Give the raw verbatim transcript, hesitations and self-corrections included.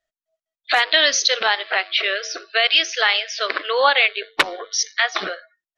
Fender still manufactures various lines of lower-end imports as well.